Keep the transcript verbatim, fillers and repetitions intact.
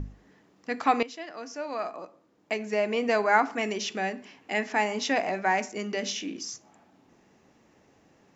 The commission also will examine the wealth management and financial advice industries